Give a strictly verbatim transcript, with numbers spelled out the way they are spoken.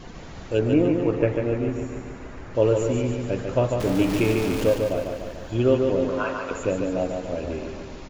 A new protectionist policy had caused the Nikkei to drop by zero point nine percent last Friday.